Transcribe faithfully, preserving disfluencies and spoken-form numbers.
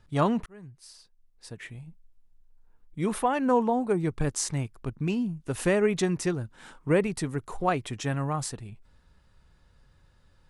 "Young prince," said she, "you find no longer your pet snake, but me, the fairy Gentilla, ready to requite your generosity."